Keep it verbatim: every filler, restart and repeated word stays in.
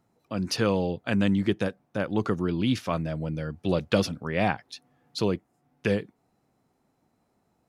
until, and then you get that, that look of relief on them when their blood doesn't react. So like that,